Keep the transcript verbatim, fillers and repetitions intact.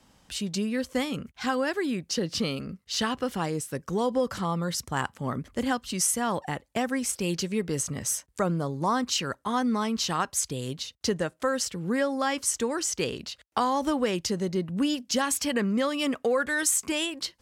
You do your thing, however you cha-ching. Shopify is the global commerce platform that helps you sell at every stage of your business. From the launch your online shop stage to the first real-life store stage, all the way to the did we just hit a million orders stage.